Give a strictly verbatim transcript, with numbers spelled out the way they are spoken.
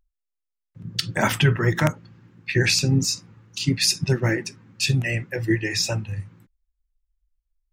After breakup, Pearsons keeps the right to name Everyday Sunday.